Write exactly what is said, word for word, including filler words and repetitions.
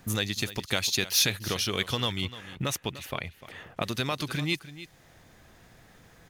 znajdziecie w podcaście Trzech groszy o ekonomii na Spotify. A do tematu kredytu